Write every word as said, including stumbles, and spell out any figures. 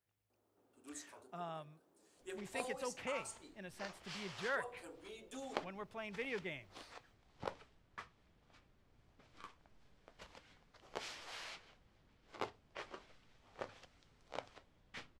Um, we think it's okay, in a sense, to be a jerk we when we're playing video games.